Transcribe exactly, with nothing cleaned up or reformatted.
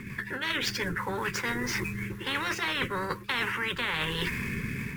Most important, he was able every day.